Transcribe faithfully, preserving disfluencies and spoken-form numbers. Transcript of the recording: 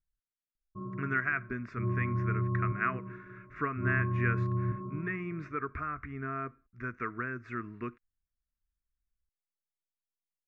And there have been some things that have come out from that, just names that are popping up that the Reds are looking